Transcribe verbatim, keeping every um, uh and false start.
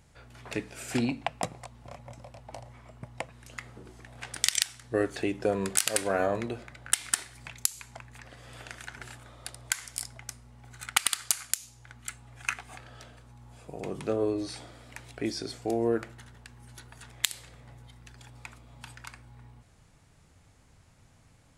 Take the feet, rotate them around, fold those pieces forward,